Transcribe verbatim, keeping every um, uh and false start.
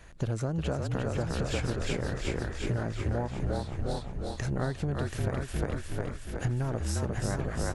that is unjust or justice in our more an argument of faith and not of sin.